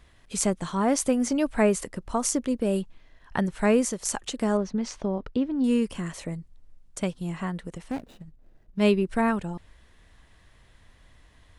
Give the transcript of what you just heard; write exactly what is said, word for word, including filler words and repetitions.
He said the highest things in your praise that could possibly be, and the praise of such a girl as Miss Thorpe, even you, Catherine," taking her hand with affection, "may be proud of."